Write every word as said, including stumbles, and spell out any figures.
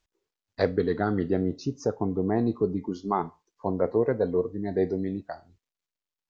Ebbe legami di amicizia con Domenico di Guzmán, fondatore dell'ordine dei Domenicani.